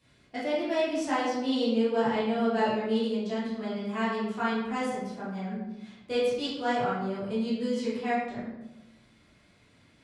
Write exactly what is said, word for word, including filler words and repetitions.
If anybody besides me knew what I know about your meeting a gentleman and having fine presents from him, they'd speak light on you, and you'd lose your character.